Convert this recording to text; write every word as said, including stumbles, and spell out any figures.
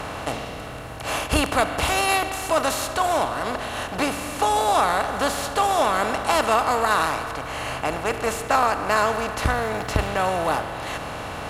He prepared for the storm before the storm ever arrived. And with this thought, now we turn to Noah.